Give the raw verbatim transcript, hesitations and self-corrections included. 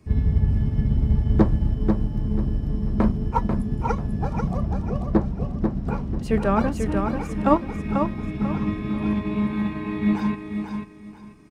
Is your dog? Is your dog? Oh, oh, oh.